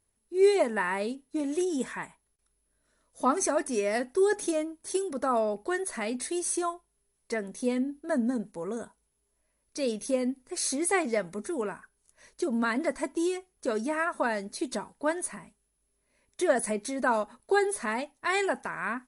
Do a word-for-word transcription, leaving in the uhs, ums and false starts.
越来越厉害。黄小姐多天听不到棺材吹箫，整天闷闷不乐。这一天她实在忍不住了，就瞒着她爹叫丫鬟去找棺材，这才知道棺材挨了打，